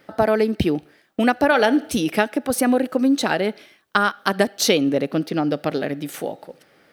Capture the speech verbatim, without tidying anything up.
parola in più, una parola antica che possiamo ricominciare a, ad accendere continuando a parlare di fuoco.